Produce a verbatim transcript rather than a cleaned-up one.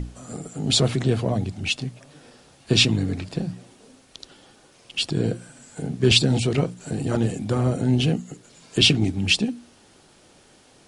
misafirliğe falan gitmiştik. Eşimle birlikte. İşte beşten sonra, yani daha önce eşim gitmişti.